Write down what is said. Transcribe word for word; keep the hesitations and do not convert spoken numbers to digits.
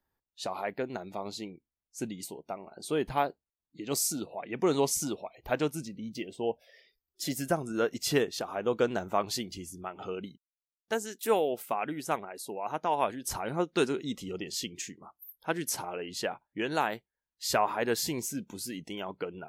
小孩跟男方姓是理所当然，所以他也就释怀，也不能说释怀，他就自己理解说，其实这样子的一切小孩都跟男方姓其实蛮合理。但是就法律上来说啊，他到后来去查，因为他对这个议题有点兴趣嘛，他去查了一下，原来小孩的姓氏不是一定要跟男